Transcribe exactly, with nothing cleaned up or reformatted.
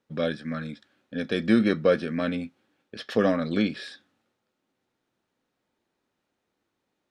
budget money. And if they do get budget money, it's put on a lease.